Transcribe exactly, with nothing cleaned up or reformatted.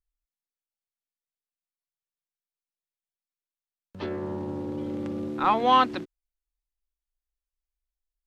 I want the